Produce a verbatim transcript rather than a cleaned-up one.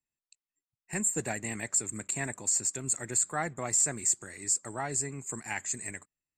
Hence the dynamics of mechanical systems are described by semisprays arising from action integration.